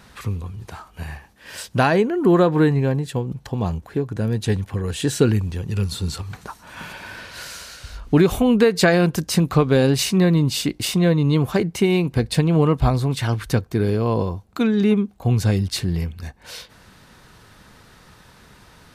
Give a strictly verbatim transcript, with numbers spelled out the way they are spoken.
부른 겁니다. 네. 나이는 로라 브래니간이 좀 더 많고요. 그 다음에 제니퍼 러시, 셀린 디온 이런 순서입니다. 우리 홍대 자이언트 팅커벨 신현인 씨, 신현이님 화이팅. 백천님 오늘 방송 잘 부탁드려요. 끌림 공사일칠님. 네.